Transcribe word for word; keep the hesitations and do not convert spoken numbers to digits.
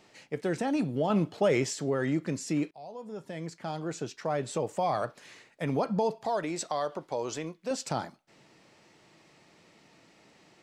If there's any one place where you can see all of the things Congress has tried so far and what both parties are proposing this time.